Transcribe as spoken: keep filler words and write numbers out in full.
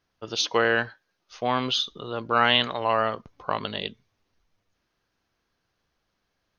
of the square forms the Brian Lara Promenade.